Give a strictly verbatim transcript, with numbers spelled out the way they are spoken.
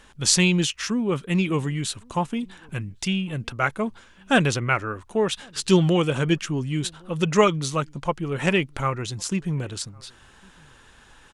The same is true of any overuse of coffee and tea and tobacco, and as a matter of course, still more the habitual use of the drugs like the popular headache powders and sleeping medicines.